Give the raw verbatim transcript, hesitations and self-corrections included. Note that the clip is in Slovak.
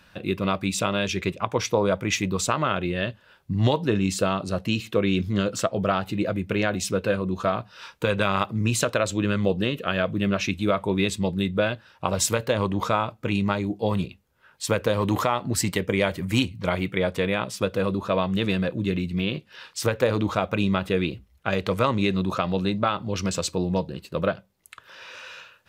Je to napísané, že keď apoštolovia prišli do Samárie, modlili sa za tých, ktorí sa obrátili, aby prijali Svätého Ducha. Teda my sa teraz budeme modliť a ja budem našich divákov viesť v modlitbe, ale Svätého Ducha prijímajú oni. Svätého Ducha musíte prijať vy, drahí priatelia. Svätého Ducha vám nevieme udeliť my. Svätého Ducha prijímate vy. A je to veľmi jednoduchá modlitba. Môžeme sa spolu modliť. Dobre?